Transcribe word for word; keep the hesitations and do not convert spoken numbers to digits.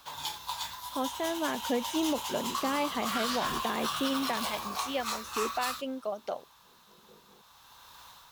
學生話佢知睦鄰街係喺黃大仙，但係唔知有冇小巴經嗰度